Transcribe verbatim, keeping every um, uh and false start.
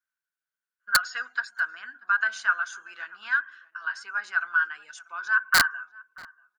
En el seu testament va deixar la sobirania a la seva germana i esposa Ada.